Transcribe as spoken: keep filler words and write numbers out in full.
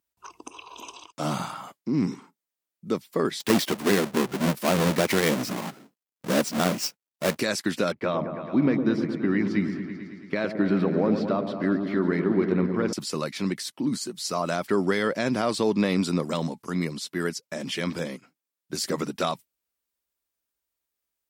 Ah, mmm. The first taste of rare bourbon you finally got your hands on. That's nice. At Caskers dot com, we make this experience easy. Caskers is a one-stop spirit curator with an impressive selection of exclusive, sought-after, rare, and household names in the realm of premium spirits and champagne. Discover the top